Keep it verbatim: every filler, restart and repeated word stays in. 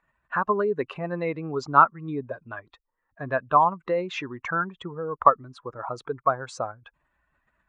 Happily, the cannonading was not renewed that night, and at dawn of day she returned to her apartments with her husband by her side.